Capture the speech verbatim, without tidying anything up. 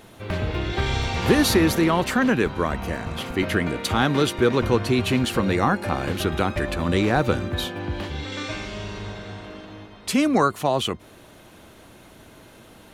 This is The Alternative Broadcast, featuring the timeless biblical teachings from the archives of Doctor Tony Evans. Teamwork falls apart.